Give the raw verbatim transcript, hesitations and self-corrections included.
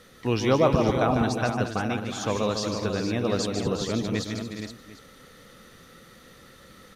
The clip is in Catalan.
L'explosió va provocar un estat de pànic sobre la ciutadania de les poblacions més